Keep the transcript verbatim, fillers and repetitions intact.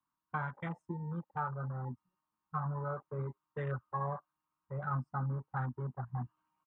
هر کسی می‌تواند آن را به دلخواه به آسانی تغییر دهد.